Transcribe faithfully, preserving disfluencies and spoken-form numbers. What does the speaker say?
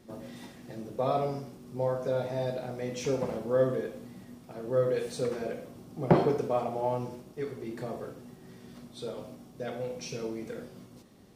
And the bottom mark that I had, I made sure when I wrote it, I wrote it so that it, when I put the bottom on, it would be covered. So that won't show either.